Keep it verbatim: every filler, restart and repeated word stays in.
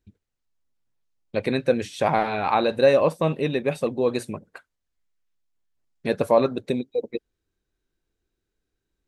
لكن انت مش ع- على درايه اصلا ايه اللي بيحصل جوه جسمك. هي التفاعلات بتتم جوه الجسم.